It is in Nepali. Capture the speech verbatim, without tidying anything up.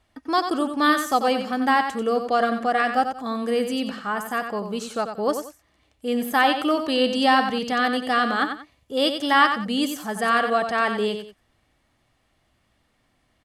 तुलनात्मक रूपमा सबैभन्दा ठुलो परम्परागत अङ्ग्रेजी भाषाको विश्वकोश इन्साइक्लोपेडिया ब्रिटानिकामा एक लाख बिस हजारवटा लेख